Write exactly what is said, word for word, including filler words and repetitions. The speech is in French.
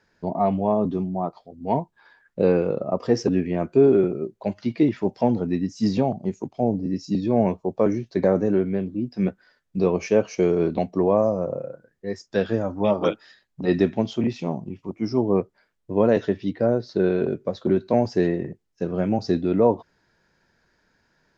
dans un mois, deux mois, trois mois. Euh, après, ça devient un peu euh, compliqué. Il faut prendre des décisions. Il faut prendre des décisions. Il ne faut pas juste garder le même rythme de recherche euh, d'emploi euh, et espérer avoir euh, des, des bonnes solutions. Il faut toujours euh, voilà, être efficace euh, parce que le temps, c'est, c'est vraiment c'est de l'or.